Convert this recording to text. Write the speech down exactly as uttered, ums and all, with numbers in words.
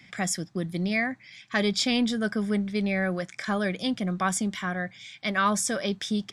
press with wood veneer, how to change the look of wood veneer with colored ink and embossing powder, and also a peek